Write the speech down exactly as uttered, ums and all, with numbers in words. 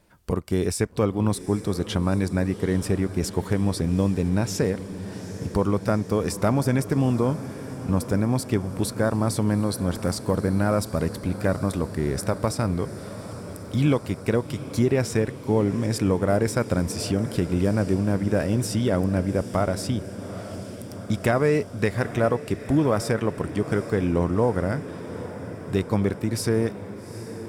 porque excepto algunos cultos de chamanes, nadie cree en serio que escogemos en dónde nacer, y por lo tanto estamos en este mundo, nos tenemos que buscar más o menos nuestras coordenadas para explicarnos lo que está pasando, y lo que creo que quiere hacer Colm es lograr esa transición hegeliana de una vida en sí a una vida para sí. Y cabe dejar claro que pudo hacerlo, porque yo creo que lo logra, de convertirse